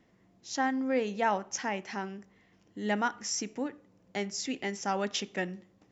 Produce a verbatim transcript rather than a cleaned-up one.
Shan Rui Yao Cai Tang Lemak Siput and Sweet and Sour Chicken